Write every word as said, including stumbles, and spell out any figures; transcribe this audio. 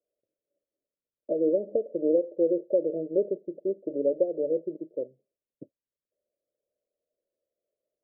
Elle est l'ancêtre de l'actuel escadron motocycliste de la garde républicaine.